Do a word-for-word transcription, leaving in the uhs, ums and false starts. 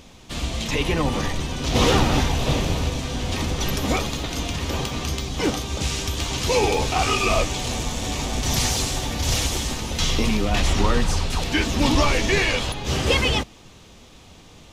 Taking over. Out of luck. Any last words? This one right here. Giving it.